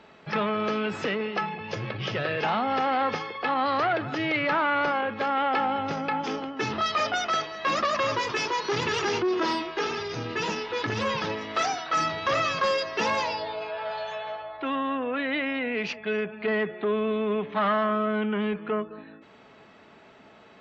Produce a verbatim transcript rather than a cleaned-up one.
से शराब और ज़ियादा तू इश्क के तूफान को